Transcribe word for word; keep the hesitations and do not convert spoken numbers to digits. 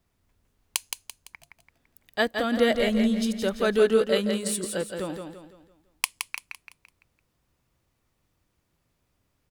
Etɔ̃ ɖe enyi dzi teƒe ɖoɖo enyi zu etɔ̃.